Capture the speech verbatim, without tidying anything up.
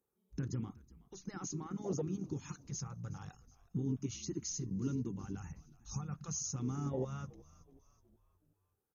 तर्जमा, उसने आसमानों और जमीन को हक के साथ बनाया, वो उनके शिर्क से बुलंद बाला है। खलक़स समावात